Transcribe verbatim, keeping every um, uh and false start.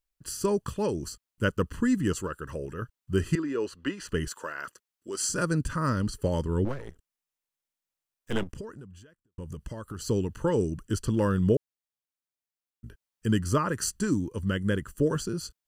so close that the previous record holder, the Helios B spacecraft, was seven times farther away. An important objective of the Parker Solar Probe is to learn more an exotic stew of magnetic forces,